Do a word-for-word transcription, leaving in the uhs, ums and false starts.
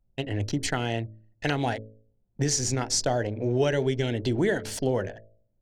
and, and I keep trying. And I'm like, this is not starting. What are we going to do? We're in Florida.